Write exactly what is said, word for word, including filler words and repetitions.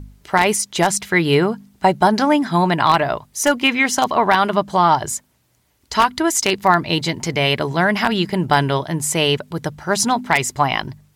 Priced just for you by bundling home and auto, so give yourself a round of applause. Talk to a State Farm agent today to learn how you can bundle and save with the Personal Price Plan.